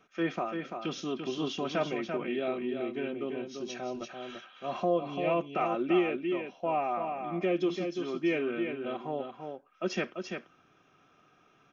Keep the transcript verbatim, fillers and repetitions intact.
非法非法，就是不是说像美国一样每个人都能持枪的。然后你要打猎的话，应该就是只有猎人，然后而且而且。